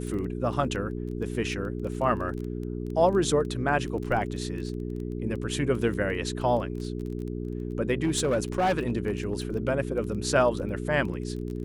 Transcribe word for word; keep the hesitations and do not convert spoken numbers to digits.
food, the hunter, the fisher, the farmer, all resort to magical practices in the pursuit of their various callings. But they do so as private individuals for the benefit of themselves and their families,